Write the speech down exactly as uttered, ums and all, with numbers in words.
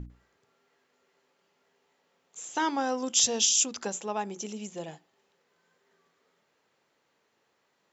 самая лучшая шутка словами телевизора